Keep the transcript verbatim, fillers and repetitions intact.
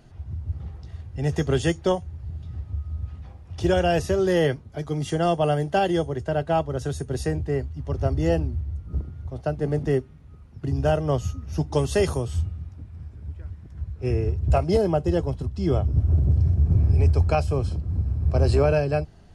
en este proyecto. Quiero agradecerle al comisionado parlamentario por estar acá, por hacerse presente y por también constantemente brindarnos sus consejos, eh, también en materia constructiva, en estos casos, para llevar adelante